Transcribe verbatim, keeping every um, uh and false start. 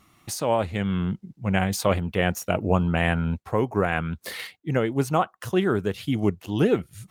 saw him, when I saw him dance that one-man program, you know, it was not clear that he would live